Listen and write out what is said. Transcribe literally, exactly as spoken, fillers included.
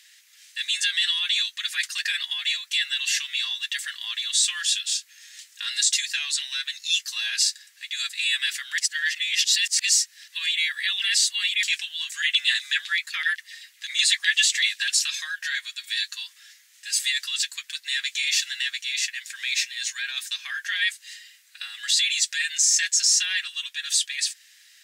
That means I'm in audio, but if I click on audio again, that'll show me all the different audio sources. On this two thousand eleven E-Class, I do have A M F M capable of reading a memory card. The music registry, that's the hard drive of the vehicle. This vehicle is equipped with navigation. The navigation information is read off the hard drive. Uh, Mercedes-Benz sets aside a little bit of space